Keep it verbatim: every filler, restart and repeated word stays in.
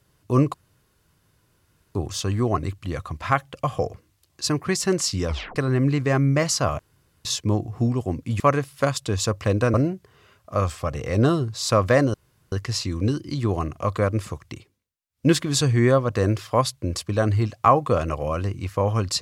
undgå, så jorden ikke bliver kompakt og hård. Som Chris han siger, skal der nemlig være masser af små hulrum i jorden. For det første så planterne, og for det andet så vandet kan sive ned i jorden og gøre den fugtig. Nu skal vi så høre, hvordan frosten spiller en helt afgørende rolle i forhold